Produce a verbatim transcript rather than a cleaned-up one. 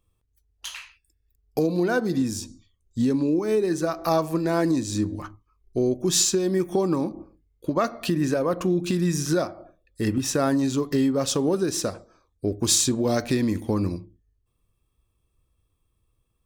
Omulabirizi ye muweereza avunaanyizibwa okussa emikono ku bakkiriza abatuukirizza ebisaanyizo ebibasobozesa okussibwako emikono.